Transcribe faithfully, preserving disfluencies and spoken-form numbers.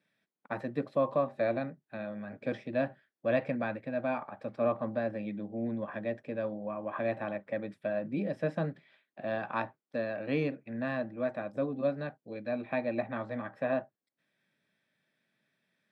هتدّيك طاقة فعلًا آآ ما انكرش ده، ولكن بعد كده بقى هتتراكم بقى زي دهون وحاجات كده و وحاجات على الكبد، فدي أساسًا آآ هت غير إنها دلوقتي هتزوّد وزنك وده الحاجة اللي إحنا عاوزين عكسها.